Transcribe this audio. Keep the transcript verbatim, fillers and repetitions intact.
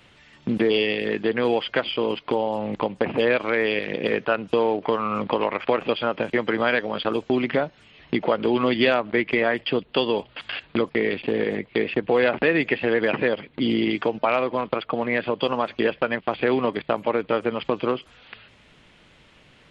de, de nuevos casos con, con P C R, eh, tanto con, con los refuerzos en atención primaria como en salud pública, y cuando uno ya ve que ha hecho todo lo que se, que se puede hacer y que se debe hacer, y comparado con otras comunidades autónomas que ya están en fase uno, que están por detrás de nosotros,